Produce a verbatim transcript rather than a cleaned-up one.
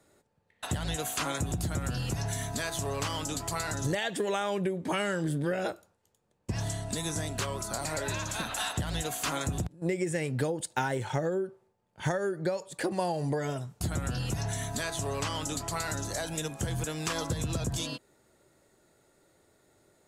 Y'all need to find a new term. Natural, I don't do perms. Natural, I don't do perms, bruh. Niggas ain't goats, I heard. Y'all need to find a new Niggas ain't goats, I heard. Heard goats, come on, bruh. Term. Natural, I don't do perms. Ask me to pay for them nails, they lucky.